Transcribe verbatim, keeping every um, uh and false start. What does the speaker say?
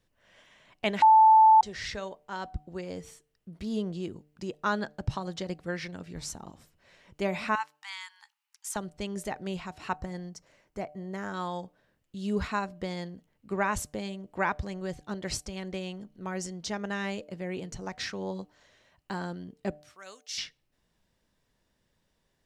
and to show up with being you, the unapologetic version of yourself. There have been some things that may have happened that now you have been grasping, grappling with, understanding. Mars in Gemini, a very intellectual um, approach